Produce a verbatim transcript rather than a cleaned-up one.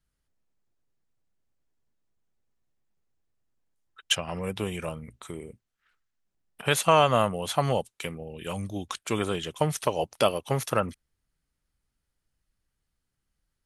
그쵸. 아무래도 이런 그 회사나 뭐 사무업계 뭐 연구 그쪽에서 이제 컴퓨터가 없다가 컴퓨터라는